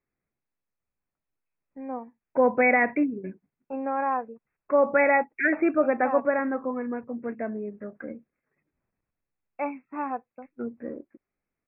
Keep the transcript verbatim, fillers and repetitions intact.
No, Cooperativa. ignorable. Cooperativa. Ah, sí, porque está Exacto, cooperando con el mal comportamiento. Ok. exacto. Ok.